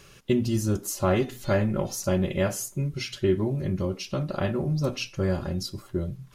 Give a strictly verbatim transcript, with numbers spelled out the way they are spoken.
In diese Zeit fallen auch seine ersten Bestrebungen, in Deutschland eine Umsatzsteuer einzuführen.